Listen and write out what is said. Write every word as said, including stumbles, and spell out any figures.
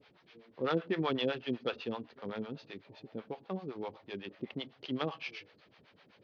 On a un témoignage d'une patiente quand même, hein, c'est c'est important de voir qu'il y a des techniques qui marchent.